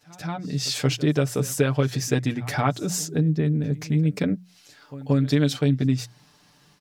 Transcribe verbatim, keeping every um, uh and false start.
Ich verstehe, dass das sehr häufig sehr delikat ist in den äh, Kliniken und dementsprechend bin ich